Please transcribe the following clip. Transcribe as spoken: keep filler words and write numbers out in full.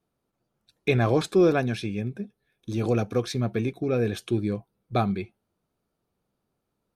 En agosto del año siguiente, llegó la próxima película del estudio, Bambi.